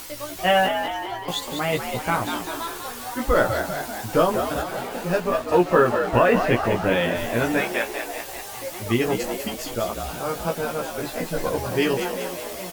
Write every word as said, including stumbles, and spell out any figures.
Uh, was het voor mij even kaas. Super. Dan hebben we over Bicycle Day. En dan denk je, Wereldfietsdag. Maar we gaan het specifiek hebben over Wereldfietsdag.